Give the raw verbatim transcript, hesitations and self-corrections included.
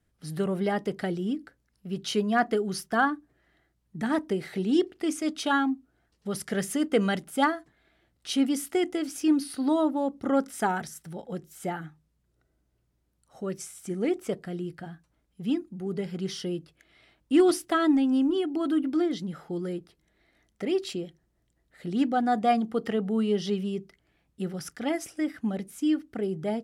вздоровляти калік, відчиняти уста, дати хліб тисячам, воскресити мерця чи вістити всім слово про царство Отця. Хоч зцілиться каліка, він буде грішить, і уста ненімі будуть ближніх хулить. Тричі хліба на день потребує живіт, і воскреслих мерців прийде